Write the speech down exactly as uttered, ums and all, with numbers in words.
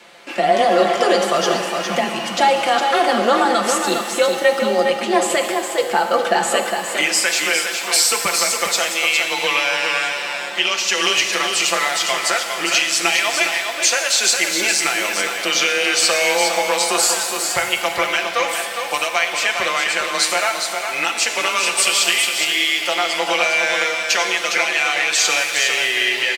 P R L-u, który tworzą Dawid Czajka, Adam Romanowski, Piotrek Młody Klasek, Paweł Klasek. Jesteśmy super zaskoczeni w ogóle ilością ludzi, która przyszła na nasz koncert. Ludzi znajomych, przede wszystkim nieznajomych, którzy są po prostu pełni komplementów. Podoba im się, podoba im się atmosfera. Nam się podoba, że przyszli i to nas w ogóle ciągnie do grania jeszcze lepiej.